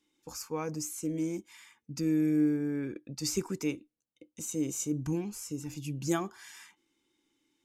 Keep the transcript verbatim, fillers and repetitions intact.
pour soi, de s'aimer, de, de s'écouter. C'est, c'est bon, c'est, ça fait du bien.